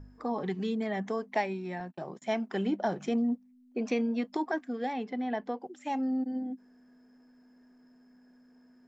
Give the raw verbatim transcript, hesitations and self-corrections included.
cơ hội được đi nên là tôi cày, ờ, kiểu, xem clip ở trên trên trên YouTube các thứ ấy, cho nên là tôi cũng xem